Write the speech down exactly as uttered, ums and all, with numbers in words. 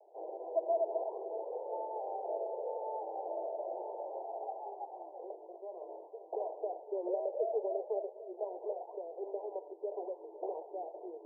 I'ma take you on the road to see you long black, in the home of the devil with no black here.